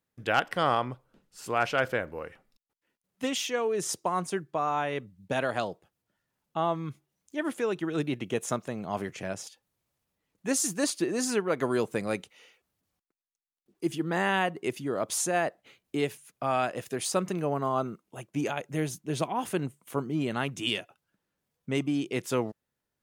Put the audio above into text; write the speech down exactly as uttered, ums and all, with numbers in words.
dot com slash iFanboy. This show is sponsored by BetterHelp. Um, you ever feel like you really need to get something off your chest? This is this this is a, like a real thing. Like, if you're mad, if you're upset, if uh, if there's something going on, like the uh, there's there's often for me an idea. Maybe it's a